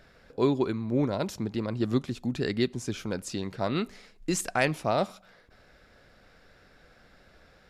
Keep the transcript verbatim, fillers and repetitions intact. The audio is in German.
Euro im Monat, mit dem man hier wirklich gute Ergebnisse schon erzielen kann, ist einfach